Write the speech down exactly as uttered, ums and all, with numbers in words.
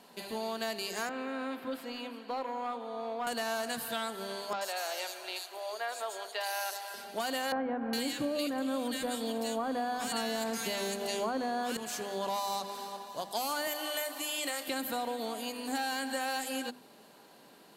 يملكون لأنفسهم ضرا ولا نفعا ولا يملكون موتا ولا يملكون موتا ولا حياة ولا نشورا. وقال الذين كفروا إن هذا إلا